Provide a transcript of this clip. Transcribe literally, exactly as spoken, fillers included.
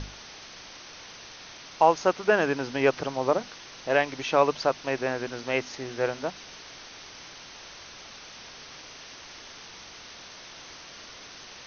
Al satı denediniz mi yatırım olarak? Herhangi bir şey alıp satmayı denediniz mi Etsy üzerinden?